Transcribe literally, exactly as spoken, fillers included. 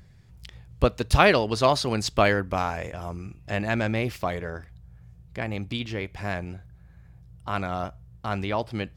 But the title was also inspired by um, an M M A fighter, a guy named B J Penn, on a on the Ultimate